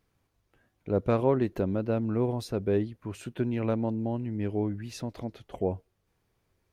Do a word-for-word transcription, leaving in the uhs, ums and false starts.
La parole est à Madame Laurence Abeille, pour soutenir l'amendement numéro huit cent trente-trois.